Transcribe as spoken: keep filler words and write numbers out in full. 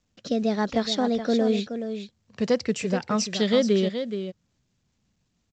qu'il y a des rappeurs sur l'écologie. Peut-être que tu vas inspirer des...